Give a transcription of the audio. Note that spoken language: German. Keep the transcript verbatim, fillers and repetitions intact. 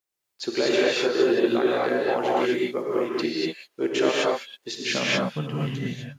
Zugleich vertritt er die Anlagebranche gegenüber Politik, Wirtschaft, Wissenschaft und Medien.